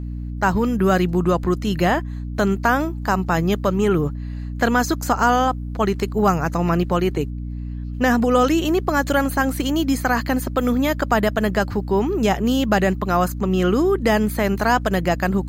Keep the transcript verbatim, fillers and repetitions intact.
tahun dua ribu dua puluh tiga tentang kampanye pemilu, termasuk soal politik uang atau money politik. Nah, Bu Loli, ini pengaturan sanksi ini diserahkan sepenuhnya kepada penegak hukum, yakni Badan Pengawas Pemilu dan Sentra Penegakan Hukum